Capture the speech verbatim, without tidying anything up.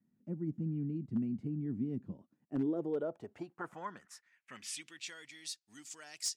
Everything you need to maintain your vehicle and level it up to peak performance, from superchargers, roof racks,